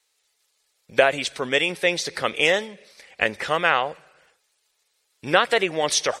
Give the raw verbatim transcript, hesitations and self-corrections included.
that he's permitting things to come in and come out. Not that he wants to